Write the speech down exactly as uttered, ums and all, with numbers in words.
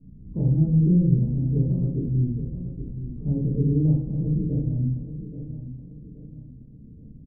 ก่อนหน้านี้ได้เห็นนะตัวปกติดีใครจะไปรู้ล่ะว่าเขาคิดแบบนั้น